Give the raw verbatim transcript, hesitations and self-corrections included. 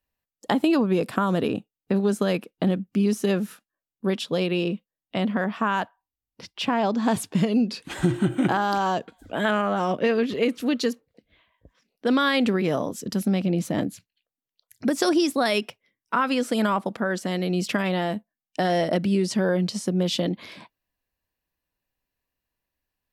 I think it would be a comedy. It was like an abusive rich lady and her hot child husband. uh, I don't know. It was, it would just, the mind reels. It doesn't make any sense. But so he's like, obviously an awful person, and he's trying to uh, abuse her into submission.